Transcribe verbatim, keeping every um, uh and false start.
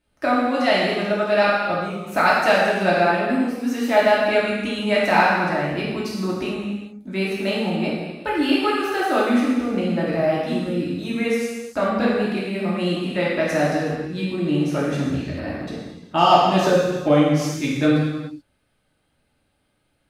कम हो जाएंगे, मतलब अगर आप अभी सात चार्जर लगा रहे हो उसमें से शायद आपके अभी तीन या चार हो जाएंगे, कुछ दो तीन वेस्ट नहीं होंगे। पर ये कोई उसका सॉल्यूशन तो नहीं लग रहा है कि भाई ई वेस्ट कम करने के लिए हमें एक ही टाइप का चार्जर, ये कोई नई सॉल्यूशन नहीं लग रहा है मुझे। हाँ, आपने सब पॉइंट्स एकदम